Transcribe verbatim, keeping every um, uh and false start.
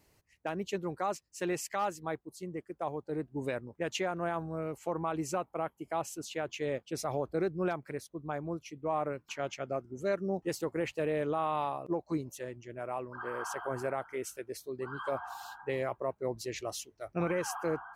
dar nici într-un caz să le scazi mai puțin decât a hotărât guvernul. De aceea noi am formalizat practic astăzi ceea ce, ce s-a hotărât, nu le-am crescut mai mult, ci doar ceea ce a dat guvernul. Este o creștere la locuințe în general, unde se considera că este destul de mică, de aproape optzeci la sută. În rest,